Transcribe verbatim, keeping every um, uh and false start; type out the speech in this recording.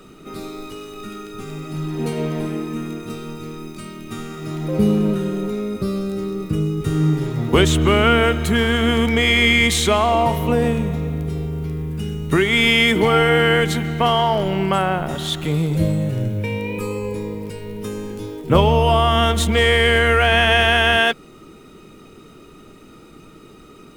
Whisper to me softly, breathe words upon my skin. No one's near and